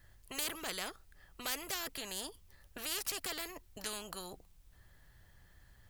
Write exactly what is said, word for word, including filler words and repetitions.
Nirmala, Mandakini, వీచికలన్ దూంగు.